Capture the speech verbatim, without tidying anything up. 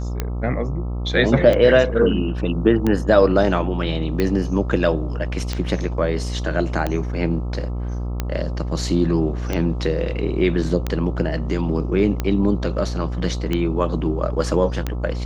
فاهم قصدي؟ مش اي انت صفحه ايه رايك في انستجرام. ال- في البيزنس ده اونلاين عموما؟ يعني بيزنس ممكن لو ركزت فيه بشكل كويس، اشتغلت عليه وفهمت آه، تفاصيله، وفهمت آه، ايه بالظبط اللي ممكن اقدمه، وايه إيه المنتج اصلا المفروض اشتريه واخده واسوقه بشكل كويس.